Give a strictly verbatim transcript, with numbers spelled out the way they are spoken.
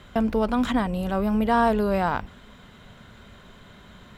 เตรียมตัวตั้งขนาดนี้เรายังไม่ได้เลยอ่ะ